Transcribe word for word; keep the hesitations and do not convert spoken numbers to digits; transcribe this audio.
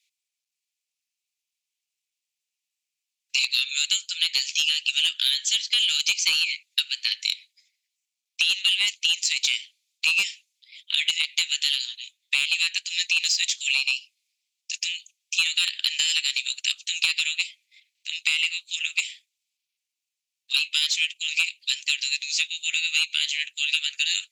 देखो तो तुमने गलती कहा कि मतलब आंसर का लॉजिक सही है। अब बताते हैं, तीन बल्ब है, तीन स्विच है, ठीक है, और डिफेक्टिव पता लगाना है। पहली बात तो तुमने तीनों स्विच खोले नहीं, तो तुम तीनों का अंदाजा लगा नहीं पाओगे। तो अब तुम क्या करोगे, तुम पहले को खोलोगे, वही पाँच मिनट खोल के बंद कर दोगे, दूसरे को खोलोगे, वही पाँच मिनट खोल के बंद कर दोगे,